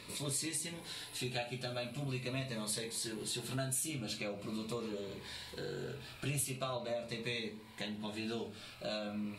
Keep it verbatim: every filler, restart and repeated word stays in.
felicíssimo. Fica aqui também publicamente, eu não sei se, se o Fernando Simas, que é o produtor uh, uh, principal da R T P, quem me convidou, um,